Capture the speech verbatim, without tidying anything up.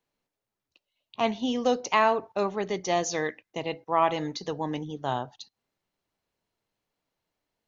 And he looked out over the desert that had brought him to the woman he loved.